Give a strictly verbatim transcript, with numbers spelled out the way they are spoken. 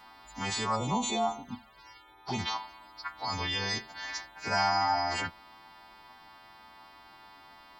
Me cierra denuncia, punto. Cuando llegue la